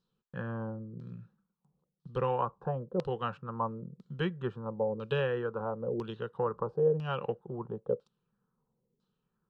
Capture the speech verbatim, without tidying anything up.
eh, bra att tänka på kanske när man bygger sina banor, det är ju det här med olika korgplaceringar och olika